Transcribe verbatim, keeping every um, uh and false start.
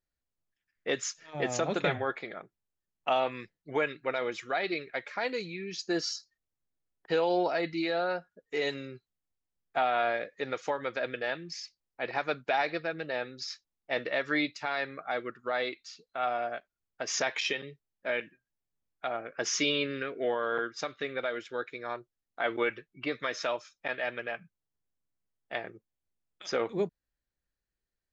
It's it's Uh, something I'm okay. working on. Um, when when I was writing, I kind of used this pill idea in uh, in the form of M and M's. I'd have a bag of M and M's, and every time I would write uh, a section, a, uh, a scene, or something that I was working on, I would give myself an M and M. And M. And so, Well,